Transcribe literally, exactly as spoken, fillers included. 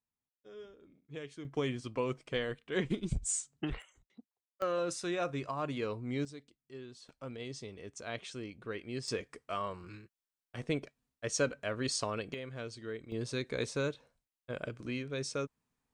He actually plays both characters. uh, so yeah, the audio music is amazing. It's actually great music. Um, I think I said every Sonic game has great music. I said, I believe I said.